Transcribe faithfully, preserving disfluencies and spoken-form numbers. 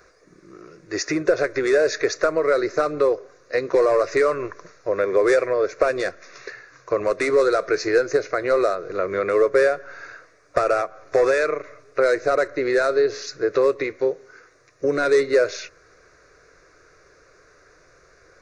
distintas actividades que estamos realizando en colaboración con el Gobierno de España con motivo de la presidencia española de la Unión Europea para poder realizar actividades de todo tipo, una de ellas